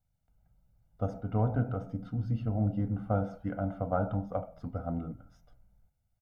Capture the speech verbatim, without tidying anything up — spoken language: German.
Das bedeutet, dass die Zusicherung jedenfalls wie ein Verwaltungsakt zu behandeln ist.